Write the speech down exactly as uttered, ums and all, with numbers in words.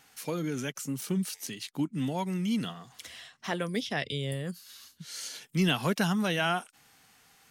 Folge sechsundfünfzig. Guten Morgen, Nina. Hallo, Michael. Nina, heute haben wir ja